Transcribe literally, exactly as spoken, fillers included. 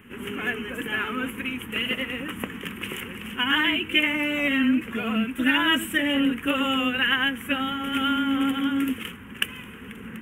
Cuando estamos tristes hay que encontrarse el corazón.